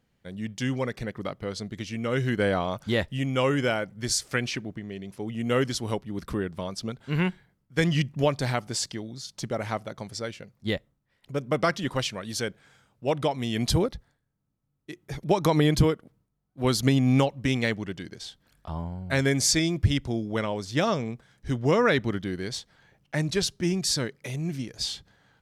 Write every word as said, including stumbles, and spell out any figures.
and you do want to connect with that person because you know who they are. Yeah. You know that this friendship will be meaningful. You know this will help you with career advancement. Mm-hmm. Then you want to have the skills to be able to have that conversation. Yeah. But but back to your question, right? You said, what got me into it? it what got me into it was me not being able to do this. Oh. And then seeing people when I was young who were able to do this and just being so envious